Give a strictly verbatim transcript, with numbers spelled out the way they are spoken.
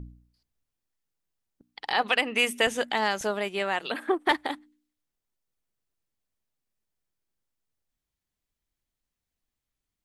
Aprendiste a, so- a sobrellevarlo.